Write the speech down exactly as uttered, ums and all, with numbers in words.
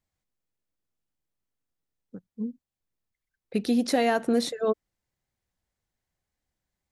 Peki hiç hayatında şey oldu.